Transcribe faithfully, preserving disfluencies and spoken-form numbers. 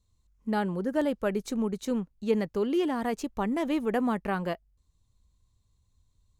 நான் முதுகலை படிச்சு முடிச்சும் என்ன தொல்லியல் ஆராய்ச்சி பண்ணவே விட மாட்றாங்க.